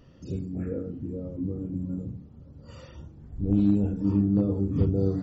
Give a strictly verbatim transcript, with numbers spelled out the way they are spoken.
سيئات أعمالنا من يهده الله فلا